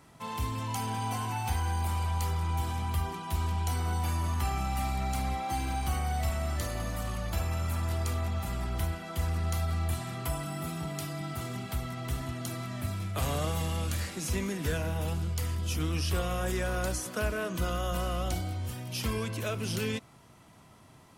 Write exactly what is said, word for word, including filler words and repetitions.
Земля, чужая сторона, чуть обжить.